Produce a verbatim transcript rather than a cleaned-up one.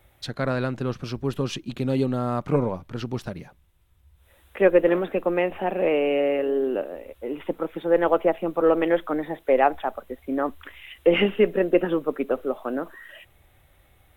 sacar adelante los presupuestos y que no haya una prórroga presupuestaria? Creo que tenemos que comenzar el, ese proceso de negociación por lo menos con esa esperanza, porque si no, eh, siempre empiezas un poquito flojo, ¿no?